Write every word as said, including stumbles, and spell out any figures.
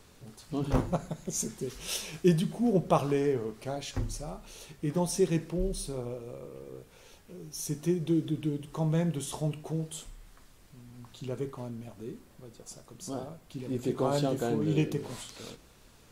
Et du coup, on parlait euh, cash comme ça. Et dans ces réponses, euh, c'était de, de, de, de, quand même de se rendre compte qu'il avait quand même merdé, on va dire ça comme ça. Ouais. Qu'il avait il était conscient quand même. Quand même de... Il était conscient.